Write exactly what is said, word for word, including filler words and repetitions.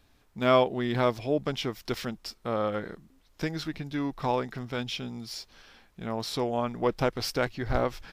Now we have a whole bunch of different uh, things we can do, calling conventions, you know, so on, what type of stack you have.